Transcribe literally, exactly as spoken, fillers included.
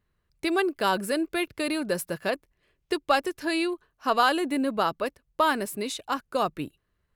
تِمن کاغذن پٮ۪ٹھ کٔرِو دستخط تہٕ پتہٕ تھٲیِو حوالہٕ دِنہٕ باپتھ پانس نِش اکھ کاپی۔